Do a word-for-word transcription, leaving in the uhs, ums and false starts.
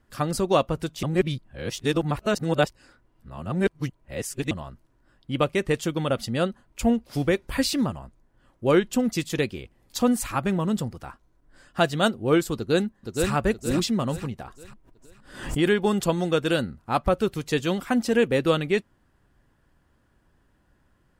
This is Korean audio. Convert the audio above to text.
강서구 아파트 취업랩이 시대도 맞다시는 거다. 너남랩구 에스디원. 이 밖에 대출금을 합치면 총 구백팔십만 원. 월 총 지출액이 천사백만 원 정도다. 하지만 월 소득은 사백오십만 원 뿐이다. 이를 본 전문가들은 아파트 두 채 중 한 채를 매도하는 게